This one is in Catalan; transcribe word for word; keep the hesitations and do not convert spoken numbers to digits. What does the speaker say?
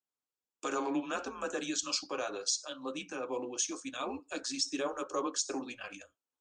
Per a l'alumnat amb matèries no superades en la dita avaluació final existirà una prova extraordinària.